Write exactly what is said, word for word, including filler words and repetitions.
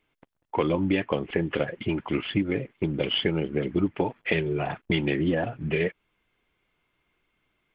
Colombia concentra inclusive inversiones del grupo en la minería de